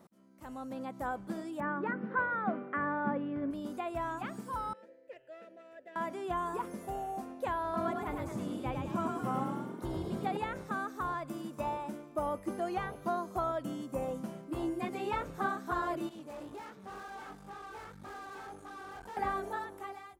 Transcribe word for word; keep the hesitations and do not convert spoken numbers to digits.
カモメが飛ぶよ、ヤッホー、青い海だよ、ヤッホー、タコ戻るよ、ヤッホー、今日は楽しいライホホ、君とヤッホーホリデー、僕とヤッホーホリデー、みんなでヤッホーホリデー、ヤッホー、ヤッホー、ヤッホー、ヤッホー、からもから